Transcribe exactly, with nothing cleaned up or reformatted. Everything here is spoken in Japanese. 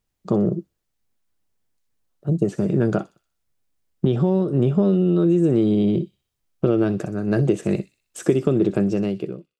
かもう、なんていうんですかね、なんか、日本、日本のディズニーほどなんかな、なんていうんですかね、作り込んでる感じじゃないけど、